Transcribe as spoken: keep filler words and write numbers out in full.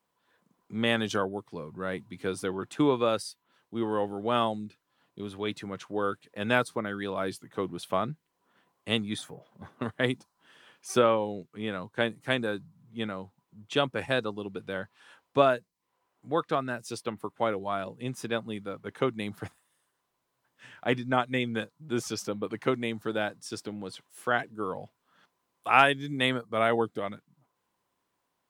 manage our workload, right? Because there were two of us. We were overwhelmed. It was way too much work. And that's when I realized the code was fun and useful, right? So, you know, kind, kind of, you know, jump ahead a little bit there. But worked on that system for quite a while. Incidentally, the, the code name for I did not name the, the system, but the code name for that system was Frat Girl. I didn't name it, but I worked on it.